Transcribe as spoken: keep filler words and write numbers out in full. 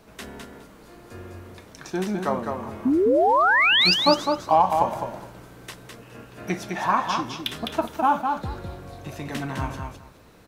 Seriously, go, go. This looks, looks awful. It's patchy. What the fuck? I think I'm gonna have, have